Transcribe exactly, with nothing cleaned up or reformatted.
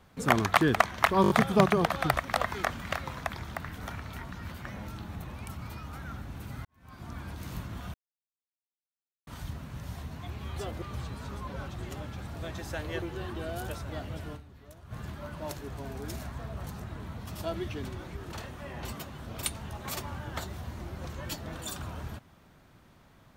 Tamam, gel. Al tut tut al tut. Bence sen niye? Tebrik ederim.